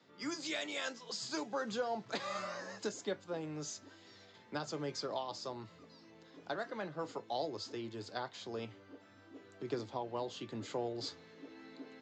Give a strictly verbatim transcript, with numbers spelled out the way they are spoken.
Use Yan Yan's super jump to skip things. And that's what makes her awesome. I'd recommend her for all the stages, actually, because of how well she controls.